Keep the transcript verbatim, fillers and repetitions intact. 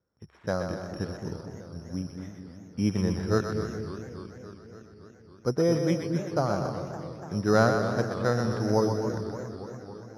It sounded pitiful and weak, even in her ears. But they had reached the stile, and Durrance had turned towards her.